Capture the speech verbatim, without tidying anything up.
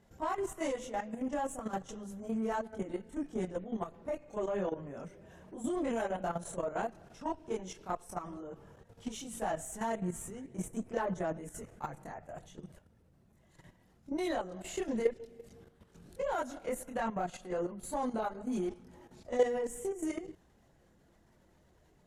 Paris'te yaşayan güncel sanatçımız Nil Yalter'i Türkiye'de bulmak pek kolay olmuyor. Uzun bir aradan sonra çok geniş kapsamlı kişisel sergisi İstiklal Caddesi Arter'de açıldı. Nil Hanım, şimdi birazcık eskiden başlayalım, sondan değil. Ee, sizi